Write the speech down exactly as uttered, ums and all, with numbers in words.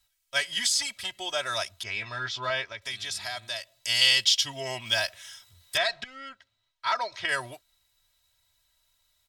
Like, you see people that are, like, gamers, right? Like, they just have that edge to them that, that dude, I don't care. Wh-